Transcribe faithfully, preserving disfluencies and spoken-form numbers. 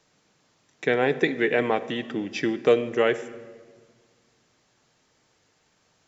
Can I Take The M R T to Chiltern Drive?